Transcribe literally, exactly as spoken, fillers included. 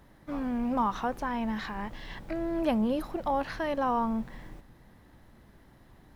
อืมหมอเข้าใจนะคะอืมอย่างนี้คุณโอ๊ตเคยลอง